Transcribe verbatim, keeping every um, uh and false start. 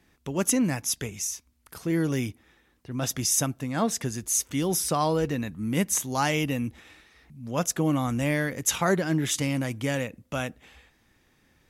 But what's in that space? Clearly, there must be something else because it feels solid and emits light, and what's going on there? It's hard to understand. I get it. But